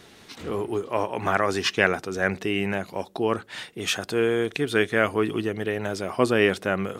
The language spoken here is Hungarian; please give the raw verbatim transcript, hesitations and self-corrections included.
A, a, már az is kellett az em té i-nek akkor, és hát képzeljük el, hogy ugye mire én ezzel hazaértem,